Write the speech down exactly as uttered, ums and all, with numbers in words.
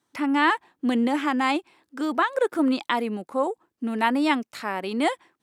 मोगथाङा मोन्नो हानाय गोबां रोखोमनि आरिमुखौ नुनानै आं थारैनो